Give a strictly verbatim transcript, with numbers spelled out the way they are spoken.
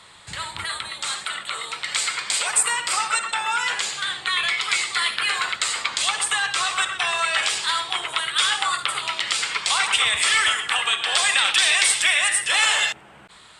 Can't hear you, puppet boy. Now dance, dance, dance.